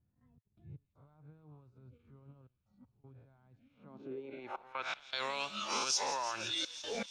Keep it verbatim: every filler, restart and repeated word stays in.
His father was a journalist who died shortly before Cairo was born.